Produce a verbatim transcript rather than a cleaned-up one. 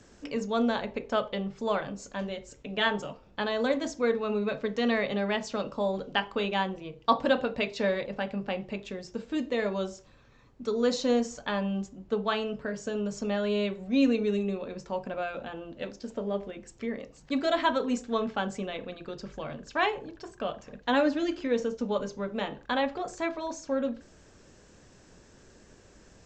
is one that I picked up in Florence, and it's ganzo. And I learned this word when we went for dinner in a restaurant called Da quei ganzi. I'll put up a picture if I can find pictures. The food there was delicious, and the wine person, the sommelier, really, really knew what he was talking about, and it was just a lovely experience. You've got to have at least one fancy night when you go to Florence, right? You've just got to. And I was really curious as to what this word meant, and I've got several sort of